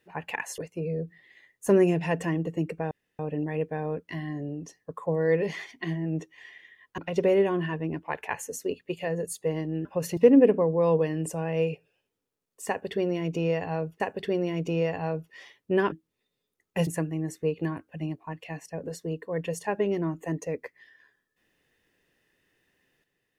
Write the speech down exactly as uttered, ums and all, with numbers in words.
podcast with you, something I've had time to think about and write about and record. And um, I debated on having a podcast this week because it's been posting, it's been a bit of a whirlwind. So I sat between the idea of, sat between the idea of not as something this week, not putting a podcast out this week, or just having an authentic